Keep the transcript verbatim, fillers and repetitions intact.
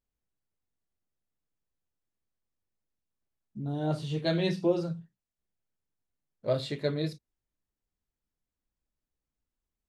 Não, assisti com a minha esposa. Eu assisti com a minha esposa.